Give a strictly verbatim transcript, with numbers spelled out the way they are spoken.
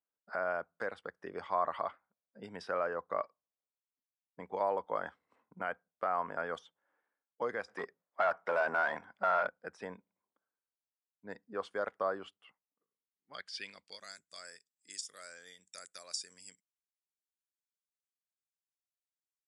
ää, perspektiiviharha ihmisellä, joka niin kuin alkoi näitä pääomia, jos oikeasti ajattelee näin, ää, että siinä, niin jos vertaa just vaikka Singaporeen tai Israeliin tai tällaisiin, mihin